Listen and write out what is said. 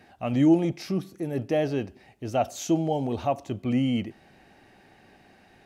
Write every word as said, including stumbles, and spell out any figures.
And the only truth in a desert is that someone will have to bleed.